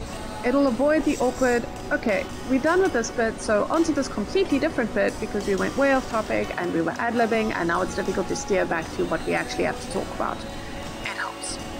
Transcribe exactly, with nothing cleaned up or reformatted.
It'll avoid the awkward, okay, we're done with this bit, so onto this completely different bit because we went way off topic and we were ad-libbing and now it's difficult to steer back to what we actually have to talk about. It helps.